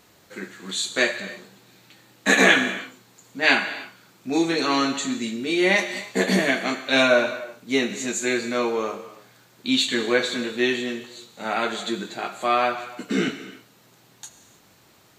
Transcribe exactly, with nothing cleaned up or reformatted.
respectively. Now, moving on to the M E A C. uh, again, since there's no uh, Eastern Western divisions, uh, I'll just do the top five.